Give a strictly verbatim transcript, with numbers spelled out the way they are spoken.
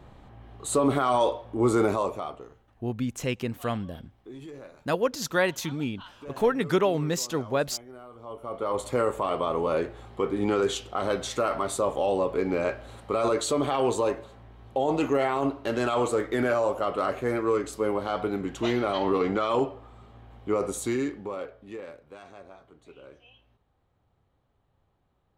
somehow was in a helicopter will be taken from them. Yeah. Now, what does gratitude mean? According to good old Mister Webster, hanging out of the helicopter, I was terrified, by the way. But you know, they I had strapped myself all up in that. But I like somehow was like on the ground, and then I was like in a helicopter. I can't really explain what happened in between. I don't really know. You'll have to see. But yeah, that had happened today.